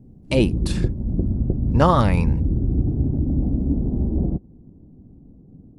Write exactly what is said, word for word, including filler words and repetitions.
eight, nine,